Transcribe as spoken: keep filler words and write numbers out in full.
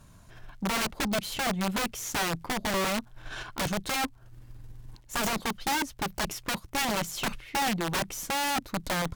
dans la production du vaccin Corona, ajoutant « Ces entreprises peuvent exporter les surplus de vaccins tout en